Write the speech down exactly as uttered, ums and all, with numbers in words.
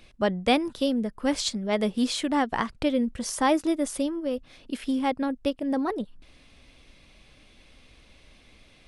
But then came the question whether he should have acted in precisely the same way if he had not taken the money.